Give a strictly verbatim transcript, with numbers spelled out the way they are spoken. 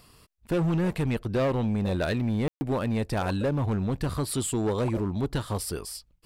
فهناك مقدار من العلم يجب أن يتعلمه المتخصص وغير المتخصص.